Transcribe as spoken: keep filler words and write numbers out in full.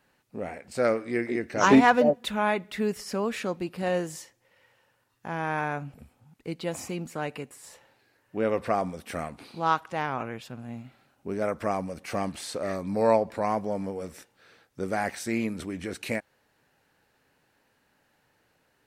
Right. So you're you're covered. I haven't tried Truth Social because uh, it just seems like it's. We have a problem with Trump. Locked out or something. We got a problem with Trump's uh, moral problem with the vaccines. We just can't.